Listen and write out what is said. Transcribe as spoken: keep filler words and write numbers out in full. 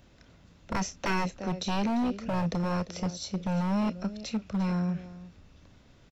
поставь будильник на двадцать седьмое октября